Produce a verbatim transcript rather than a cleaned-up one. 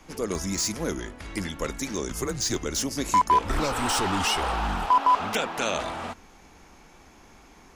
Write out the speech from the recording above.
A los diecinueve, en el partido de Francia versus México. Radio Solution. Data.